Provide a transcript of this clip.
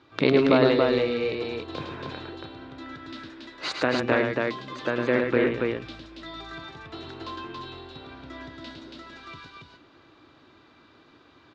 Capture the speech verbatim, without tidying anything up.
Ayun bale, standard, standard ba yun? Ba yun?